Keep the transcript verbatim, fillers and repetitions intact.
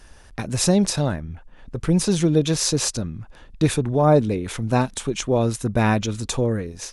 At the same time, the prince's religious system differed widely from that which was the badge of the Tories.